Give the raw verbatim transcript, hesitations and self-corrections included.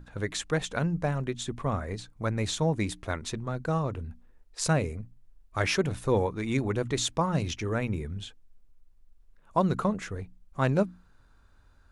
have expressed unbounded surprise when they saw these plants in my garden, saying, "I should have thought that you would have despised geraniums." On the contrary, I love